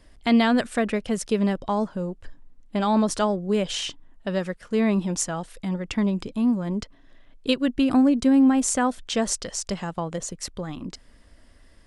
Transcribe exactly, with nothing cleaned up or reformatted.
And now that Frederick has given up all hope, and almost all wish, of ever clearing himself and returning to England, it would be only doing myself justice to have all this explained.